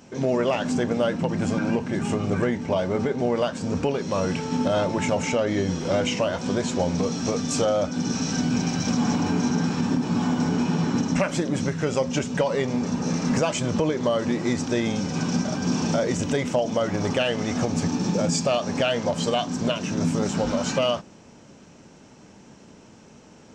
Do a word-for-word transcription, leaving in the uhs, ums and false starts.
More relaxed, even though it probably doesn't look it from the replay, but a bit more relaxed in the bullet mode, uh, which I'll show you uh, straight after this one. But, but uh, perhaps it was because I've just got in, because actually the bullet mode is the uh, is the default mode in the game when you come to uh, start the game off. So that's naturally the first one that I start.